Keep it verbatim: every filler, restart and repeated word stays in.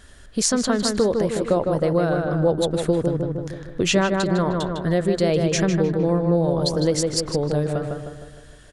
He sometimes thought they forgot where they were and what was before them, but Jacques did not, and every day he trembled more and more as the list was called over.